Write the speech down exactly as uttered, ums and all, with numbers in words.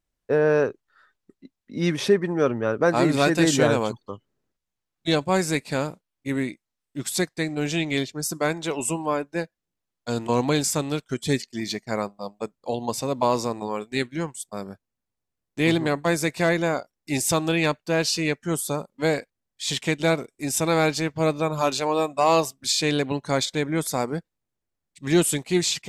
e, iyi bir şey bilmiyorum yani. Bence iyi Abi bir şey zaten değil şöyle yani bak. çok da. Yapay zeka gibi yüksek teknolojinin gelişmesi bence uzun vadede e, normal insanları kötü etkileyecek her anlamda. Olmasa da bazı anlamlarda. Niye biliyor musun abi? Hı Diyelim hı. yapay zeka ile insanların yaptığı her şeyi yapıyorsa ve şirketler insana vereceği paradan harcamadan daha az bir şeyle bunu karşılayabiliyorsa abi, biliyorsun ki şirket